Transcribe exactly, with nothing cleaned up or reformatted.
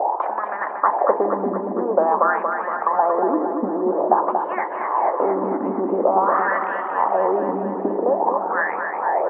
Stop here.